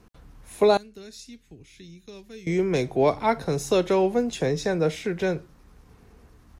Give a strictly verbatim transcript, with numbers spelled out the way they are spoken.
弗兰德西普是一个位于美国阿肯色州温泉县的市镇。